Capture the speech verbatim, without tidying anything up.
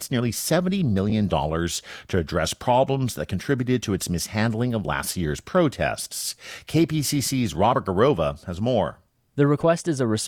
nearly seventy million dollars to address problems that contributed to its mishandling of last year's protests. K P C C's Robert Garova has more. The request is a response